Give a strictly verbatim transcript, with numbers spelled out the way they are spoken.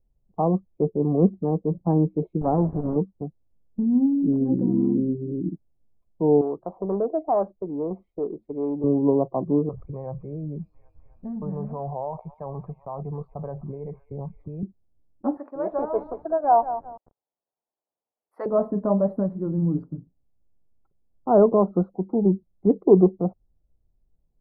Falo que crescer muito, né? Tem que estar em festivais de música. Hum, legal. E, pô, tá sendo bem legal a experiência. Eu cheguei no Lollapalooza a primeira vez. Foi no Uhum. João Rock, que é um festival de música brasileira que tem aqui. Nossa, que E assim, foi legal. super legal. Você gosta então bastante de ouvir música? Ah, eu gosto, eu escuto de tudo, pra